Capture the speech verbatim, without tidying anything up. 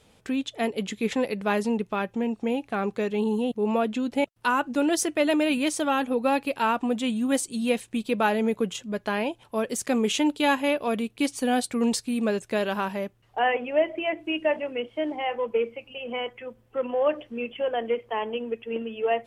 Outreach and educational advising department में काम कर रही हैं, वो मौजूद हैं। आप दोनों से पहले मेरा ये सवाल होगा कि आप मुझे U S E F P के बारे में कुछ बताएं और इसका मिशन क्या है और ये किस तरह स्टूडेंट्स की मदद कर रहा है। U S E F P का जो मिशन है वो बेसिकली है to promote mutual understanding between the U S